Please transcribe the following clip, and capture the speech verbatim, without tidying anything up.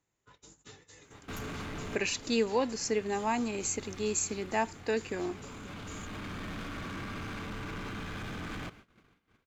прыжки в воду соревнования сергей середа в токио